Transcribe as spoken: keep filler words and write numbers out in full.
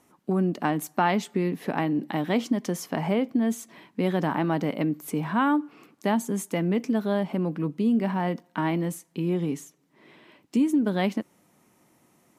Und als Beispiel für ein errechnetes Verhältnis wäre da einmal der M C H. Das ist der mittlere Hämoglobingehalt eines Eris. Diesen berechnet